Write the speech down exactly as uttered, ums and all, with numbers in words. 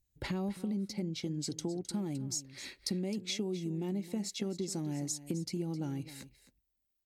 powerful intentions at all times to make sure you manifest your desires into your life.